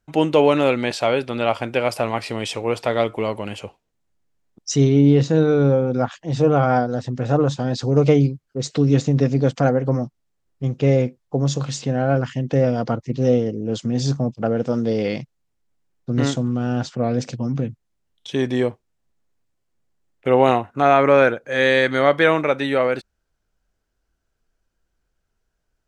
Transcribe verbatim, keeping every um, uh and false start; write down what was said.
punto bueno del mes, ¿sabes? Donde la gente gasta al máximo y seguro está calculado con eso. Sí, eso, la- eso la- las empresas lo saben. Seguro que hay estudios científicos para ver cómo, en qué, cómo sugestionar a la gente a partir de los meses, como para ver dónde, dónde Mm, son más probables que compren. sí, tío. Pero bueno, nada, brother. Eh, me voy a pirar un ratillo a ver